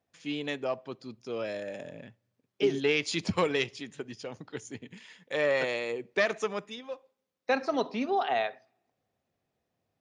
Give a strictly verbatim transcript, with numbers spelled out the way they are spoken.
fine dopo tutto è illecito, lecito, diciamo così. Eh, terzo motivo? Terzo motivo è